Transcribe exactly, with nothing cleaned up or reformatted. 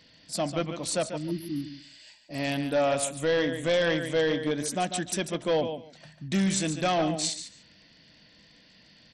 It's on Biblical Supplementation, and uh, it's very, very, very good. It's not your typical do's and don'ts.